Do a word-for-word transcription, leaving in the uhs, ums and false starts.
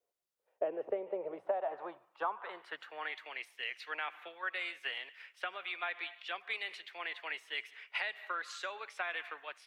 And the same thing can be said as we jump into twenty twenty-six. We're now four days in. Some of you might be jumping into twenty twenty-six head first, so excited for what's